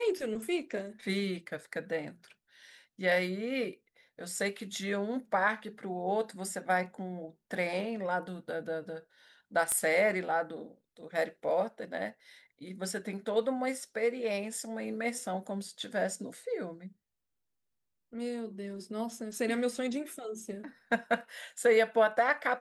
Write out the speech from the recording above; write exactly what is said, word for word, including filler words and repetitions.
dentro, não fica? Fica, fica dentro. E aí, eu sei que de um parque para o outro, você vai com o trem lá do, da, da, da, da série, lá do, do Harry Potter, né? E você tem toda uma experiência, uma imersão, como se estivesse no filme. Meu Deus, nossa, seria meu sonho de infância. Você ia pôr até a capa